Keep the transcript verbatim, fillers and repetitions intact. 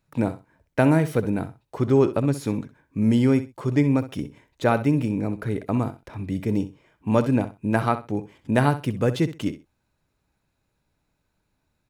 ꯇꯉꯥꯏꯐꯗꯅ ꯈꯨꯗꯣꯜ ꯑꯃꯁꯨꯡ ꯃꯤꯑꯣꯏ ꯈꯨꯗꯤꯡꯃꯛꯀꯤ ꯆꯥꯗꯤꯡꯒꯤ ꯉꯝꯈꯩ ꯑꯃ ꯊꯝꯕꯤꯒꯅꯤ, ꯃꯗꯨꯅ ꯅꯍꯥꯛꯄꯨ ꯅꯍꯥꯛꯀꯤ ꯕꯖꯦꯠꯀꯤ